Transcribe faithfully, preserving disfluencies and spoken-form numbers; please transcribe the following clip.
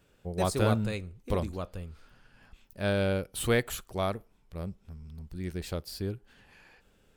O Deve Aten, ser o Aten. Eu digo Aten. Uh, suecos, claro, pronto, não, não podia deixar de ser.